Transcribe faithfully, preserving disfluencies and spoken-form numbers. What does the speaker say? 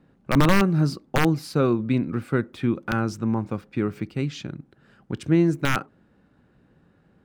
Ramadan has also been referred to as the month of purification, which means that